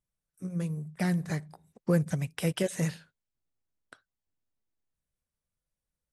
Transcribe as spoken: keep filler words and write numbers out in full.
Me encanta. Cuéntame, ¿qué hay que hacer?